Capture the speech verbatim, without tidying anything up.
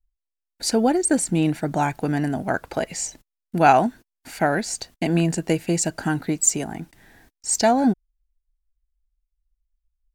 So what does this mean for Black women in the workplace? Well, first, it means that they face a concrete ceiling. Stella